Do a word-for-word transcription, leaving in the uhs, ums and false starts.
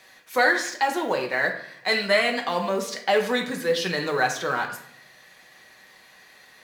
First as a waiter, and then almost every position in the restaurant.